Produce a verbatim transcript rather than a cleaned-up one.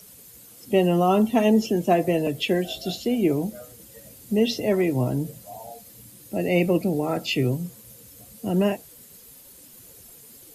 It's been a long time since I've been at church to see you. Miss everyone, but able to watch you. I'm not